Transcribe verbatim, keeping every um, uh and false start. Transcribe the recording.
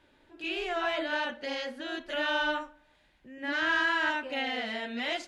ki oi la te zutra na ke mesh